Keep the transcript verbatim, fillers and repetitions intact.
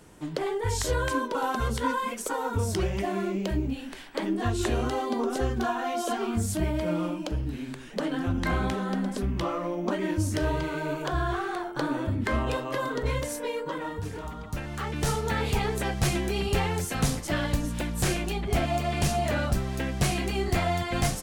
And I sure would like some sweet company, and I sure would like some sweet company. When I'm gone tomorrow, when I'm gone, uh, uh, you're gonna miss me when I'm gone. I throw my hands up in the air sometimes, singing hey oh, baby let's